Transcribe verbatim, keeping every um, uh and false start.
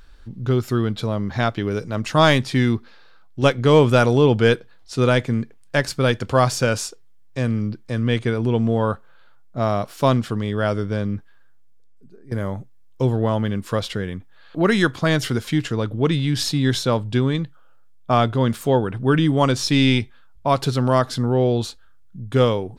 go through until I'm happy with it. And I'm trying to let go of that a little bit so that I can expedite the process and, and make it a little more uh, fun for me rather than, you know, overwhelming and frustrating. What are your plans for the future? Like, what do you see yourself doing uh, going forward? Where do you want to see Autism Rocks and Rolls go?